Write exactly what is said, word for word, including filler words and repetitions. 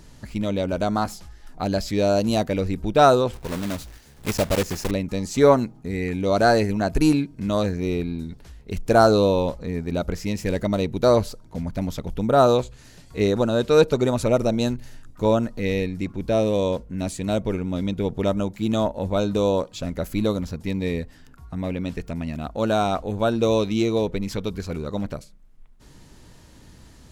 Imagino le hablará más a la ciudadanía que a los diputados, por lo menos esa parece ser la intención. Eh, lo hará desde un atril, no desde el estrado eh, de la presidencia de la Cámara de Diputados, como estamos acostumbrados. Eh, bueno, de todo esto queremos hablar también con el diputado nacional por el Movimiento Popular Neuquino, Osvaldo Giancafilo, que nos atiende amablemente esta mañana. Hola Osvaldo, Diego Penizzotto te saluda, ¿cómo estás?